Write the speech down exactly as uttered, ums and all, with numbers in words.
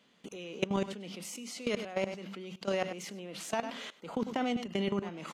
eh, hemos hecho un ejercicio y a través del proyecto de A T S Universal de justamente tener una mejor